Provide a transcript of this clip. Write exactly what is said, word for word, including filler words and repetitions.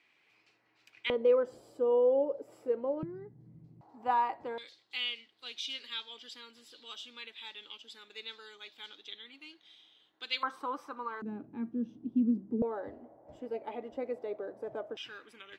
And they were so similar that they're, and like she didn't have ultrasounds and stuff. Well, she might have had an ultrasound, but they never like found out the gender or anything. But they were so similar that after he was born, she was like, I had to check his diaper because I thought for sure it was another